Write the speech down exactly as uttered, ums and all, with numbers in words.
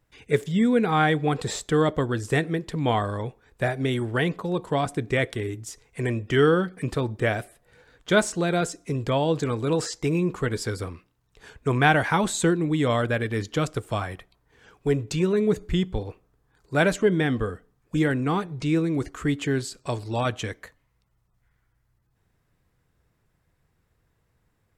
If you and I want to stir up a resentment tomorrow that may rankle across the decades and endure until death, just let us indulge in a little stinging criticism, no matter how certain we are that it is justified. When dealing with people, let us remember we are not dealing with creatures of logic.